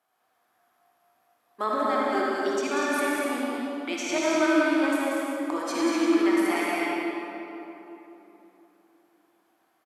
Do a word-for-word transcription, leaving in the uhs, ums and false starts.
まもなくいちばん線に列車が参ります。ご注意ください。